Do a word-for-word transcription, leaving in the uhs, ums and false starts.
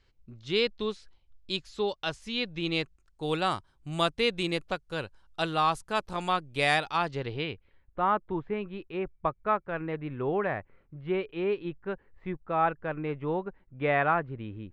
जे तुस इक सौ अस्सियें दिनें कोला मते दिनें तक्कर अलास्का थमां गैर-हाजर हे, तां तुसें गी एह् पक्का करने दी लोड़ ऐ जे एह् इक स्वीकार करने जोग गैर-हाजरी ही।